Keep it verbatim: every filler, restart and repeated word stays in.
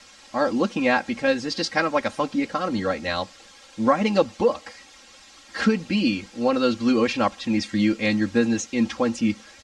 aren't looking at because it's just kind of like a funky economy right now. Writing a book could be one of those blue ocean opportunities for you and your business in twenty